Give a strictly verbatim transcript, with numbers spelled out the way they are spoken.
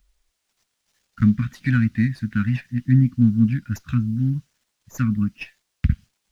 Comme particularité, ce tarif est uniquement vendu à Strasbourg et Sarrebruck.